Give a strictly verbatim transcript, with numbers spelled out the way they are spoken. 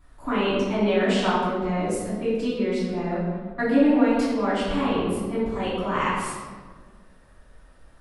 Quaint and narrow shop windows of fifty years ago are giving way to large panes and plate glass.